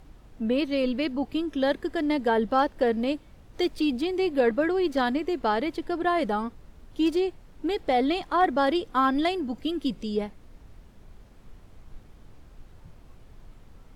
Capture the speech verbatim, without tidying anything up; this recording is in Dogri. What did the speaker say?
में रेलवे बुकिंग क्लर्क कन्नै गल्ल बात करने ते चीजें दे गड़बड़ होई जाने दे बारे च घबराए दा आं की जे में पैह्लें हर बारी आनलाइन बुकिंग कीती ऐ।